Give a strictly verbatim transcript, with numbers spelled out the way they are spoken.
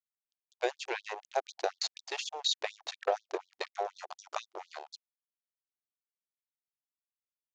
Eventually the inhabitants petitioned Spain to grant them the Livonian autonomous.